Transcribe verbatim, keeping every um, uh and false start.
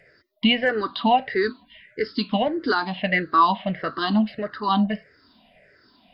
Dieser Motortyp ist die Grundlage für den Bau von Verbrennungsmotoren bis